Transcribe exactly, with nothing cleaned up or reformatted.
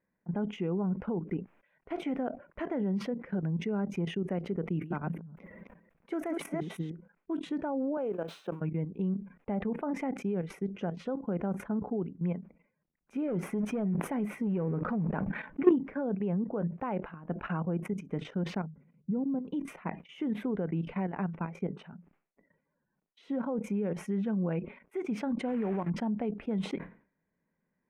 感到绝望透顶。他觉得他的人生可能就要结束在这个地方。就在此时，不知道为了什么原因，歹徒放下吉尔斯，转身回到仓库里面。吉尔斯见再次有了空档，立刻连滚带爬地爬回自己的车上，油门一踩，迅速地离开了案发现场。事后，吉尔斯认为自己上交友网站被骗是